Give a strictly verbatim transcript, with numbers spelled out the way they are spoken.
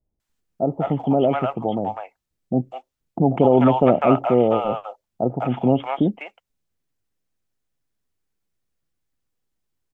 ألف وخمسمية ل ألف وسبعمية. ممكن ممكن اقول مثلا ألف ألف وخمسمية وستين.